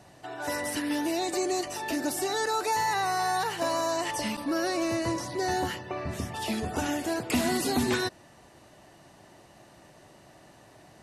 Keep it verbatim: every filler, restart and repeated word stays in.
선명해지는 그곳으로 가. Take my hands now. You are the cause of my